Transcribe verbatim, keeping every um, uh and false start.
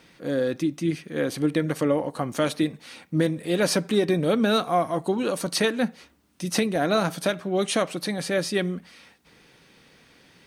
De, de er selvfølgelig dem, der får lov at komme først ind. Men ellers så bliver det noget med at, at gå ud og fortælle de ting, jeg allerede har fortalt på workshops og ting, og så jeg siger,